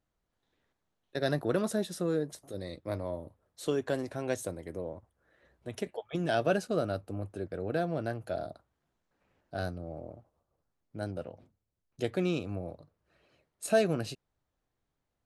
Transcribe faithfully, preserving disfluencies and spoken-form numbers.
だからなんか俺も最初そういう、ちょっとね、あの、そういう感じに考えてたんだけど、なんか結構みんな暴れそうだなと思ってるから、俺はもうなんか、あの、なんだろう。逆にもう、最後のし、